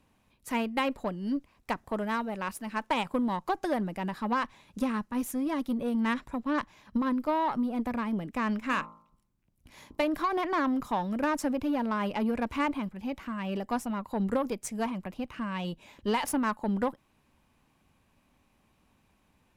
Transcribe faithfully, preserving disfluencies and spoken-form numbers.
ใช้ได้ผลกับโคโรนาไวรัสนะคะแต่คุณหมอก็เตือนเหมือนกันนะคะว่าอย่าไปซื้อยากินเองนะเพราะว่ามันก็มีอันตรายเหมือนกันค่ะเป็นข้อแนะนำของราชวิทยาลัยอายุรแพทย์แห่งประเทศไทยแล้วก็สมาคมโรคติดเชื้อแห่งประเทศไทยและสมาคมโรค